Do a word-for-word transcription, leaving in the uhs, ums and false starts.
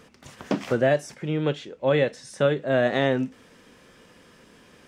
But that's pretty much all you have to tell you, uh, and